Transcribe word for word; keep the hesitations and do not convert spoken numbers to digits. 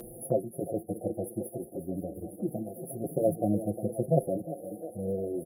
Stolice też podkarpackiej z prezydenta Bryski, tam jeszcze raz Panu przepraszam,